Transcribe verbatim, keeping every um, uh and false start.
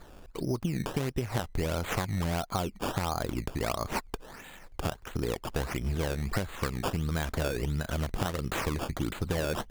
Wouldn't they be happier somewhere outside, he asked, tactfully expressing his own preference in the matter in an apparent solicitude for theirs.